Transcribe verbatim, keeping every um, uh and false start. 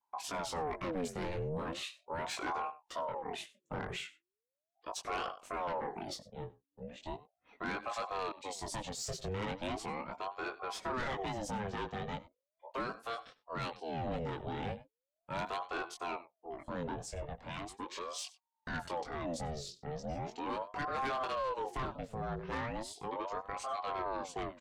Censor everything much less than powers first. That's great for whatever reason, yeah, understand? Right, but uh, just as such a systematic answer, I think that there's a lot of business owners out there that don't think like you in that way. I think that's the refinements in the past, which is oftentimes as, as leaders do. Have you ever thought before hiring this individual person? I never understand.